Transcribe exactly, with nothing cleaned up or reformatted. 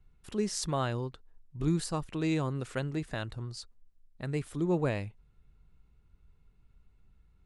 softly smiled, blew softly on the friendly phantoms, and they flew away.